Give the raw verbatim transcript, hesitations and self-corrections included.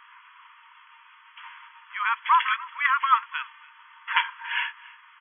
You have problems, we have answers.